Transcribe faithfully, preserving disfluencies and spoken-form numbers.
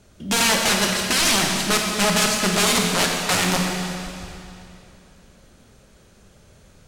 you know, of experience with investigative work.